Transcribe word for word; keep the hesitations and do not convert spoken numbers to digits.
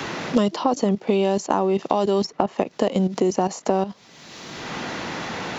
My thoughts and prayers are with all those affected in the disaster.